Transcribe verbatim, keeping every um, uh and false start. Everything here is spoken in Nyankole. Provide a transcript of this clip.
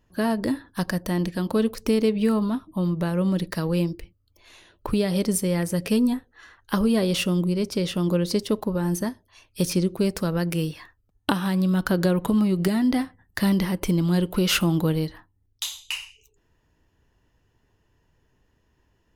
Mukaaga akatandika nk'orikuteera ebyoma omu baro omuri Kawempe. Ku yaaherize yaaza Kenya ahu yaayeshongwire ekyeshongoro kye ky'okubanza ekirikwetwa Bageya. Ahanyuma akagaruka omu Uganda kandi hati nimwo arikweshongorera.